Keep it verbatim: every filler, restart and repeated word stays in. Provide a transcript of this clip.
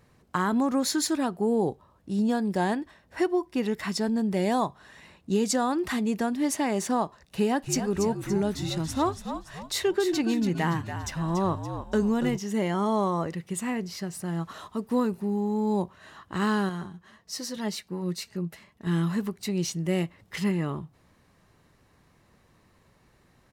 암으로 수술하고 이 년간 회복기를 가졌는데요. 예전 다니던 회사에서 계약직으로 불러주셔서 출근 중입니다. 저 응원해주세요. 이렇게 사연 주셨어요. 아이고, 아이고. 아, 수술하시고 지금 아, 회복 중이신데, 그래요.